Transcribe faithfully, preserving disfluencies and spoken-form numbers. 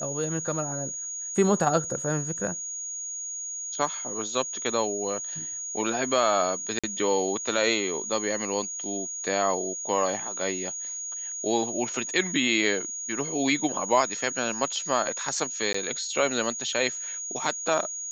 او بيعمل كاميرا على ال- في متعه اكتر، فاهم الفكره؟ صح بالظبط كده و... واللعيبة بتدي، وتلاقي ده بيعمل وان تو بتاع والكورة رايحة جاية، و- والفريقين بي... بيروحوا ويجوا مع بعض، فاهم يعني الماتش ما اتحسن في الاكسترا تايم زي ما انت شايف. وحتى